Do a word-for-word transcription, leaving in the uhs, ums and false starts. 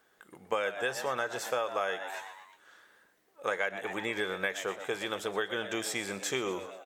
But this one, I just felt like, like I, we needed an extra, because, you know what I'm saying, we're going to do season two,